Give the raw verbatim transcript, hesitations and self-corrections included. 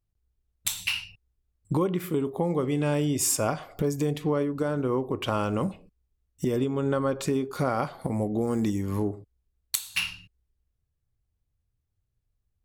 Godfrey Lukongwa Binaisa, Pulezidenti wa Uganda owokutaano, yali munnamateeka omugundiivu.